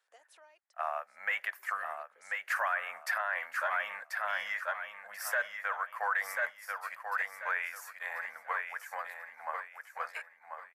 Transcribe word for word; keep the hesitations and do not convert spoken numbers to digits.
That's right. Uh, make it through uh, make trying times. Trying I mean, times. I mean, we set the recording set the recording place in which ones which was it?